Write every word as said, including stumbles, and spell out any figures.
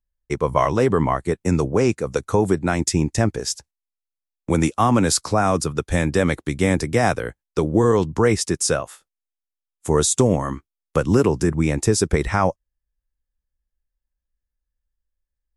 of our labor market in the wake of the COVID nineteen tempest. When the ominous clouds of the pandemic began to gather, the world braced itself for a storm, but little did we anticipate how